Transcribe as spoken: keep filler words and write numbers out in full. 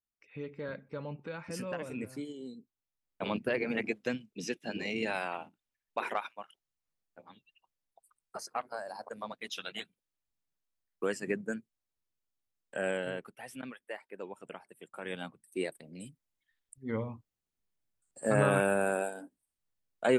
هي ك... كمنطقة بس انت حلوة عارف ان في ولا؟ منطقه جميله جدا، ميزتها ان هي بحر احمر. تمام. اسعارها لحد ما ما كانتش غاليه، كويسه جدا. آه كنت حاسس ان انا مرتاح كده واخد راحتي في القريه اللي انا كنت فيها، فاهمني؟ ايوه. انا آه. ايوه.